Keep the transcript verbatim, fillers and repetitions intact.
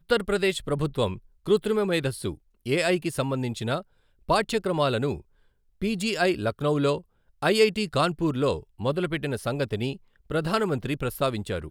ఉత్తర్ ప్రదేశ్ ప్రభుత్వం కృత్రిమ మేధస్సు, ఎఐకి సంబంధించిన పాఠ్యక్రమాలను పిజిఐ లక్నోలో, ఐఐటి కాన్పూర్ లో మొదలుపెట్టిన సంగతిని ప్రధానమంత్రి ప్రస్తావించారు.